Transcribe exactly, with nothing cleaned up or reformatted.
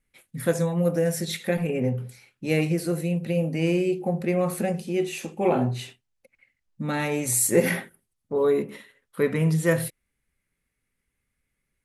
e fazer uma mudança de carreira. E aí resolvi empreender e comprei uma franquia de chocolate. Mas foi, foi bem desafiador.